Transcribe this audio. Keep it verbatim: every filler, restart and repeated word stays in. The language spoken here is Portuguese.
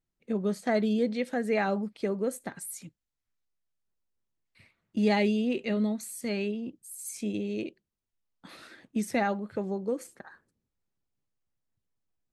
Eu gostaria de fazer algo que eu gostasse. E aí eu não sei se isso é algo que eu vou gostar.